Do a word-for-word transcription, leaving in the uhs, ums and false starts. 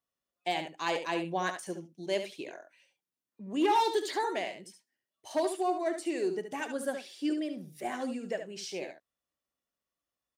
and I, I want to live here. We all determined post-World War Two that that was a human value that we share.